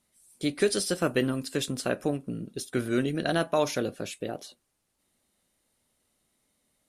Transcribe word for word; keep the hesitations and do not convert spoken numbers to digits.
Die kürzeste Verbindung zwischen zwei Punkten ist gewöhnlich mit einer Baustelle versperrt.